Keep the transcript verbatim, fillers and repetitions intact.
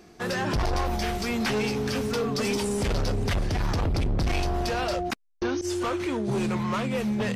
Just fucking with him, I got nothing.